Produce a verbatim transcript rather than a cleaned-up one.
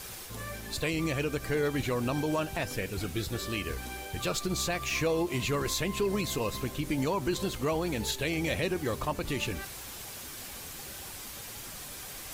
Staying ahead of the curve is your number one asset as a business leader. The Justin Sachs Show is your essential resource for keeping your business growing and staying ahead of your competition.